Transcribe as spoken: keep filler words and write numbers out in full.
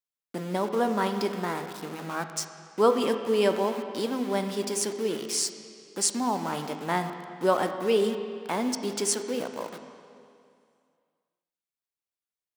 The nobler-minded man, he remarked, will be agreeable even when he disagrees. The small-minded man will agree and be disagreeable.